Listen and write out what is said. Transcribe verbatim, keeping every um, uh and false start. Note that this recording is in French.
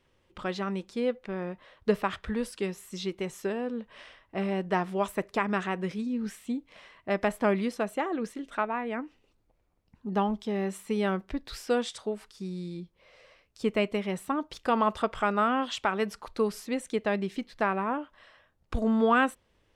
projet en équipe, euh, de faire plus que si j'étais seule, euh, d'avoir cette camaraderie aussi, euh, parce que c'est un lieu social aussi, le travail, hein? Donc, euh, c'est un peu tout ça, je trouve, qui, qui est intéressant. Puis comme entrepreneur, je parlais du couteau suisse, qui est un défi tout à l'heure. Pour moi,